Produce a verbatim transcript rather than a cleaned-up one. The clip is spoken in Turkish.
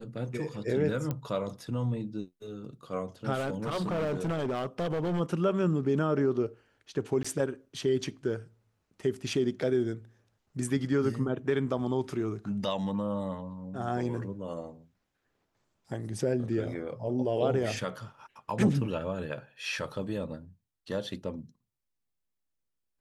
Ben çok E, evet. hatırlayamıyorum. Karantina mıydı? Karantina Karan- tam sonrası mıydı? karantinaydı. Hatta babam hatırlamıyor mu? Beni arıyordu. İşte polisler şeye çıktı. Teftişe dikkat edin. Biz de gidiyorduk Ne? Mertlerin damına oturuyorduk. Damına. Aynen. Doğru lan. Lan güzeldi Şaka ya. gibi. Allah var Oğlum ya. şaka. Ama Turgay var ya, şaka bir yana. Gerçekten